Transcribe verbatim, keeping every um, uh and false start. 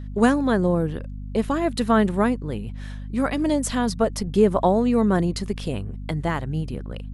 "Well, my lord, if I have divined rightly, your eminence has but to give all your money to the king, and that immediately."